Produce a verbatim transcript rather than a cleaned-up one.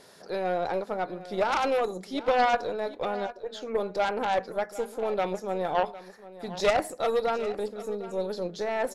äh, angefangen habe mit Piano, also Keyboard in der, in der Grundschule und dann halt Saxophon, da muss man ja auch viel Jazz, also dann bin ich ein bisschen so in Richtung Jazz,